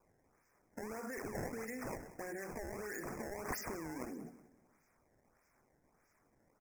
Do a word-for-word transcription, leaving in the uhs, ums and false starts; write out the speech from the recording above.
Another is Swedish and her father is Paul Swinton.